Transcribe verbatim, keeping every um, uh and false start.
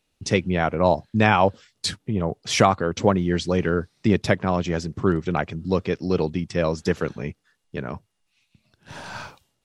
take me out at all. Now, t- you know, shocker, twenty years later, the technology has improved and I can look at little details differently, you know.